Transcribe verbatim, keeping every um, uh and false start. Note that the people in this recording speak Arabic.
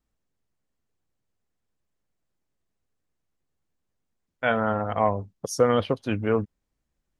انا اه بس انا ما شفتش بيقول